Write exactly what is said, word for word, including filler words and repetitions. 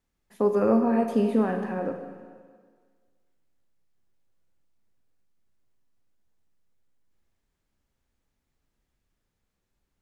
否则的话还挺喜欢他的。